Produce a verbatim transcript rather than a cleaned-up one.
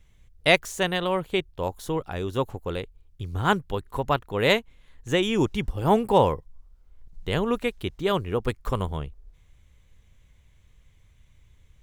X চেনেলৰ সেই টক শ্ব'ৰ আয়োজকসকলে ইমান পক্ষপাত কৰে যে ই অতি ভয়ংকৰ। তেওঁলোকে কেতিয়াও নিৰপেক্ষ নহয়।